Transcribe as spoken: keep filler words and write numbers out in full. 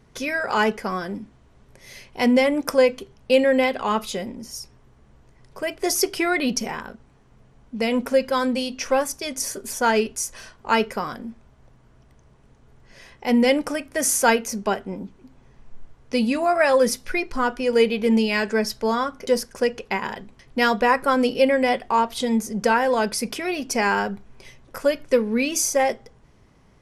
gear icon, and then click Internet Options. Click the Security tab, then click on the Trusted Sites icon, and then click the Sites button. The U R L is pre-populated in the address block. Just click Add. Now back on the Internet Options dialog Security tab, click the Reset